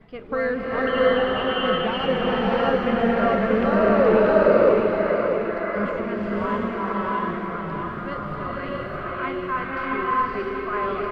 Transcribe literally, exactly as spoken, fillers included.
Get prayers. God is